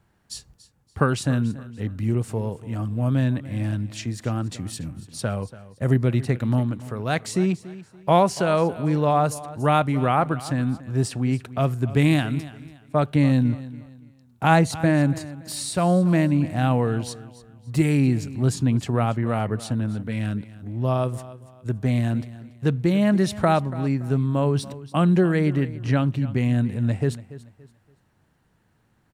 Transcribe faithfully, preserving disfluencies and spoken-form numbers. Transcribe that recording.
person, a beautiful young woman, and she's gone too soon. So everybody take a moment for Lexi. Also, we lost Robbie Robertson this week of the band. Fucking, I spent so many hours, days listening to Robbie Robertson and the band. Love the band. The band is probably the most underrated junkie band in the history.